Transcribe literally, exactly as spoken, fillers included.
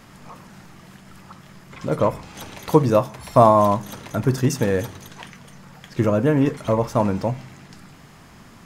D'accord. Trop bizarre. Enfin, un peu triste, mais... Parce que j'aurais bien aimé avoir ça en même temps.